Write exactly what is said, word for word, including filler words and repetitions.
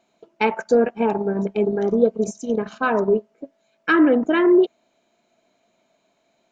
Hector Herman e Maria Cristina Harwick hanno entrambi